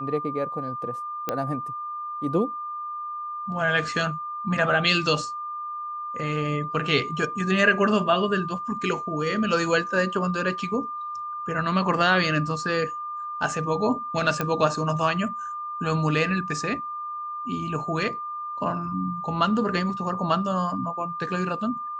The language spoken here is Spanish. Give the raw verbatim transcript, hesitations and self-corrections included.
tendría que quedar con el tres, claramente. ¿Y tú? Buena elección. Mira, para mí el dos. Eh, porque yo, yo tenía recuerdos vagos del dos porque lo jugué, me lo di vuelta de hecho cuando era chico, pero no me acordaba bien. Entonces, hace poco, bueno, hace poco, hace unos dos años, lo emulé en el P C y lo jugué con, con mando, porque a mí me gusta jugar con mando, no, no con teclado y ratón.